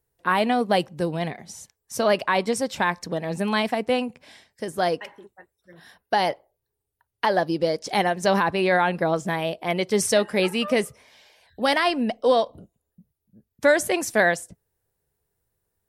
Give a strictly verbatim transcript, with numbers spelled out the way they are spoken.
I know like the winners. So like I just attract winners in life, I think. Because like, I think that's true. But I love you, bitch. And I'm so happy you're on girls' night. And it's just so crazy because when I, well, first things first,